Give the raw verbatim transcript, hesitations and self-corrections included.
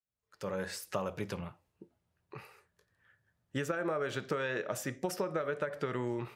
ktorá je stále prítomná. Je zaujímavé, že to je asi posledná veta, ktorú